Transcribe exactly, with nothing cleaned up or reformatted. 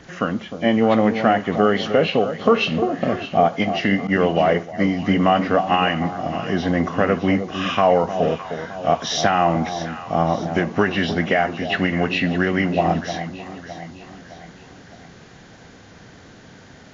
different, and you want to attract a very special person uh, into your life, the, the mantra I'm uh, is an incredibly powerful uh, sound uh, that bridges the gap between what you really want